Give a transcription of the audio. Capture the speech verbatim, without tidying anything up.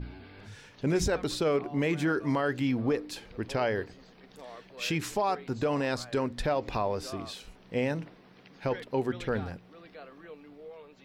In this episode, Major Margie Witt retired. She fought the Don't Ask, Don't Tell policies and helped overturn that.